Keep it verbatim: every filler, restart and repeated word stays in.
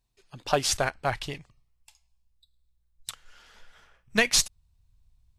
and paste that back in. Next,